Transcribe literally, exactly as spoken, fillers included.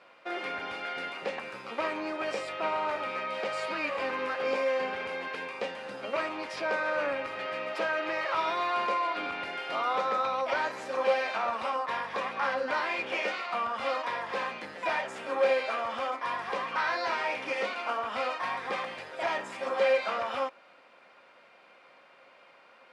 When you whisper sweet in my ear, when you turn, turn me on. Oh, that's the way, uh-huh, I like it, uh-huh. That's the way, uh-huh, I like it, uh-huh. That's the way, uh-huh.